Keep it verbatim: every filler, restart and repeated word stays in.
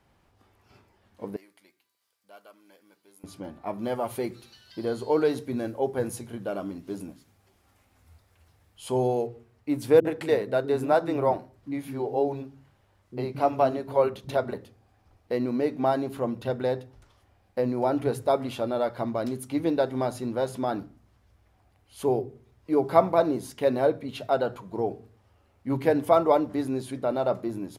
of the Youth League that I'm a businessman. I've never faked. It has always been an open secret that I'm in business. So it's very clear that there's nothing wrong if you own a company called Tablet and you make money from Tablet and you want to establish another company. It's given that you must invest money. So your companies can help each other to grow. You can fund one business with another business,